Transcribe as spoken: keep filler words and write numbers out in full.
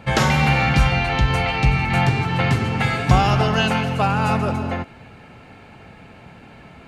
Mother and father